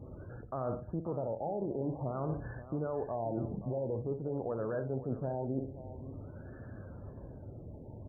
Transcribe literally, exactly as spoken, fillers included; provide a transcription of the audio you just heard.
Uh, people that are already in town, you know, um, whether they're visiting or they're residents in town,